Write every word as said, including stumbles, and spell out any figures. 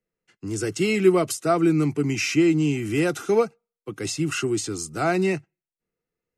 незатейливо обставленном помещении ветхого, покосившегося здания,